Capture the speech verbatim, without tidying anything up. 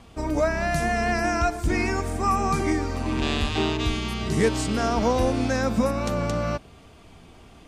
Where I feel for you, it's now or never.